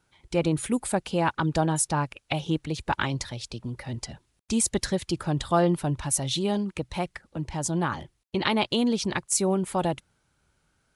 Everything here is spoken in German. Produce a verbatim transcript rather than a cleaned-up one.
der den Flugverkehr am Donnerstag erheblich beeinträchtigen könnte. Dies betrifft die Kontrollen von Passagieren, Gepäck und Personal. In einer ähnlichen Aktion fordert